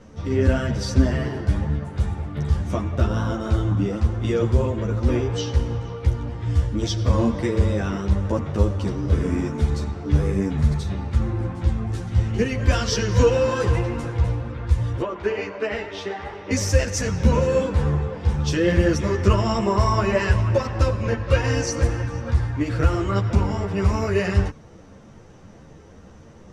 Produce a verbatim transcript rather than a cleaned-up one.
І радісне фонтаном б'є його мерглич, ніж океан потоки линуть, линуть. Ріка живої води тече, і серце Бог через нутро моє, потоп небесний мій храм наповнює.